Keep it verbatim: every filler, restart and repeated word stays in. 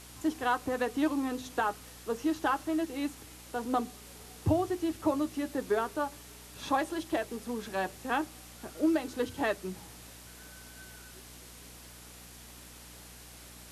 sich gerade Pervertierungen statt. Was hier stattfindet, ist, dass man positiv konnotierte Wörter Scheußlichkeiten zuschreibt, ja? Unmenschlichkeiten.